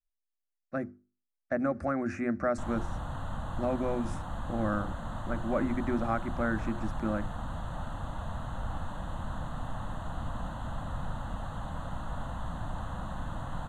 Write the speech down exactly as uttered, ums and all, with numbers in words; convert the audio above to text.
like, at no point was she impressed with logos or, like, what you could do as a hockey player. She'd just be like,